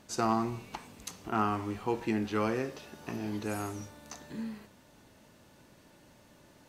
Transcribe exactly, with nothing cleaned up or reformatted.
song. Um, we hope you enjoy it, and um,